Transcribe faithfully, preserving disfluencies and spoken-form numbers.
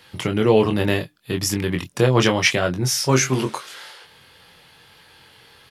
Antrenörü Orhun Ene bizimle birlikte. Hocam hoş geldiniz. Hoş bulduk.